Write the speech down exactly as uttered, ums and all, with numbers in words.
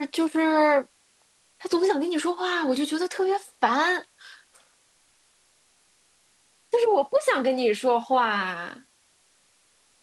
就是他总不想跟你说话，我就觉得特别烦。就是我不想跟你说话。